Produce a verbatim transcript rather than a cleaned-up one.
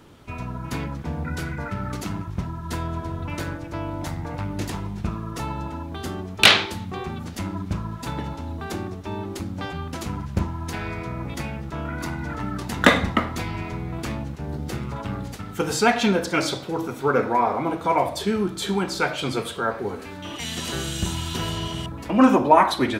For the section that's going to support the threaded rod, I'm going to cut off two two inch sections of scrap wood. And one of the blocks we just